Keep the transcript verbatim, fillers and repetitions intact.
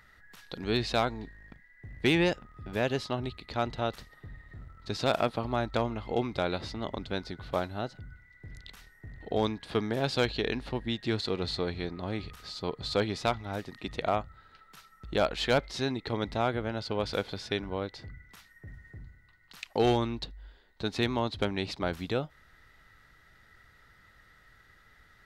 Dann würde ich sagen, wer, wer das noch nicht gekannt hat, der soll einfach mal einen Daumen nach oben da lassen und wenn es ihm gefallen hat. Und für mehr solche Infovideos oder solche neu, so, solche Sachen halt in G T A, ja, schreibt es in die Kommentare, wenn ihr sowas öfters sehen wollt. Und dann sehen wir uns beim nächsten Mal wieder.